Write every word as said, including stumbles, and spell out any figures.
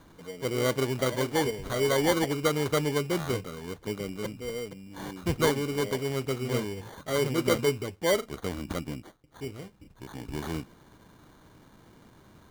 Pero me va a preguntar por qué. Javier ayer de que tú también estás muy contento. Pero yo estoy contento. No, Burguete, ¿cómo estás? A ver, muy contento. ¿Por? Estoy muy contento. Sí, ¿no? Sí, sí, sí.